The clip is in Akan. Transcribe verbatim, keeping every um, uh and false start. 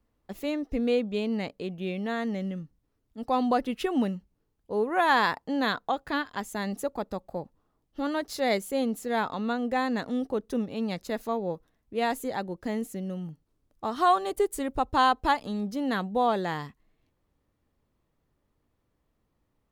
Afe mpem abien na aduonu anan mu, nkɔmbɔtwitwi mu no, Owura a na ɔka Asante Kotoko ho no kyerɛɛ sentire a ɔman Ghana nkotum nya kyɛfa wɔ wiase agokansi no mu. Ɔhaw ne titiri papaapa ngyina bɔɔlo a